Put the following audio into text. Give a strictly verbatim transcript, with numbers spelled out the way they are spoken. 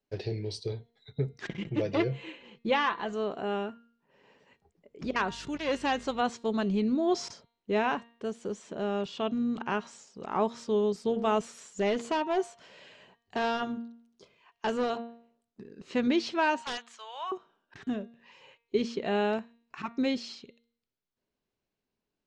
halt hin musste. Und bei dir? Ja, also äh, ja, Schule ist halt so was, wo man hin muss. Ja, das ist äh, schon ach, auch so, so was Seltsames. Ähm, also für mich war es halt so, ich äh, habe mich